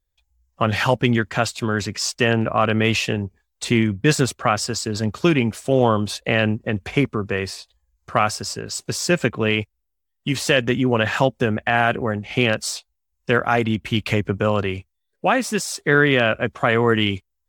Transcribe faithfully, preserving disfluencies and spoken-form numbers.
on helping your customers extend automation to business processes, including forms and, and paper-based processes. Specifically, you've said that you want to help them add or enhance their I D P capability. Why is this area a priority